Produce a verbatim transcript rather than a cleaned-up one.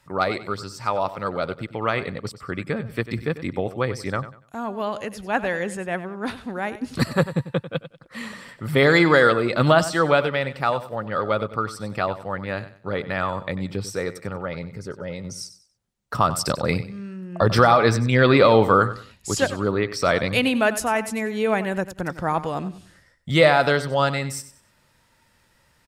right versus how often are weather people right, and it was pretty good, fifty fifty both ways, you know? Oh, well, it's weather. Is it ever right? Very rarely, unless you're a weatherman in California or weather person in California right now, and you just say it's going to rain because it rains constantly. Mm. Our drought is nearly over, which so, is really exciting. Any mudslides near you? I know that's been a problem. Yeah, there's one in